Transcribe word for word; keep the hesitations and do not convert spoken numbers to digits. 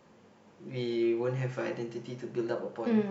we won't have a identity to build up upon